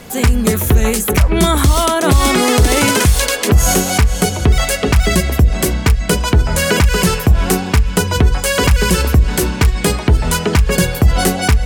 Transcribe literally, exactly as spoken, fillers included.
In your face, got my heart on a race.